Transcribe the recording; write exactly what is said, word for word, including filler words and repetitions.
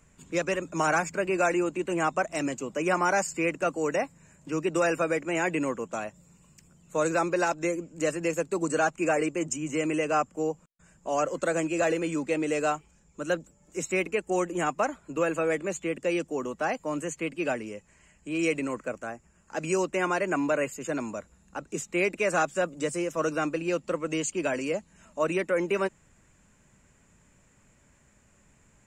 या फिर महाराष्ट्र की गाड़ी होती तो यहाँ पर एम एच होता है। ये हमारा स्टेट का कोड है जो कि दो अल्फाबेट में यहाँ डिनोट होता है। फॉर एग्जाम्पल आप देख जैसे देख सकते हो गुजरात की गाड़ी पे जी जे मिलेगा आपको, और उत्तराखंड की गाड़ी में यूके मिलेगा। मतलब स्टेट के कोड यहाँ पर दो अल्फाबेट में स्टेट का ये कोड होता है, कौन से स्टेट की गाड़ी है ये ये डिनोट करता है। अब ये होते हैं हमारे नंबर, रजिस्ट्रेशन नंबर। अब स्टेट के हिसाब से, अब जैसे फॉर एग्जाम्पल ये उत्तर प्रदेश की गाड़ी है और ये ट्वेंटी वन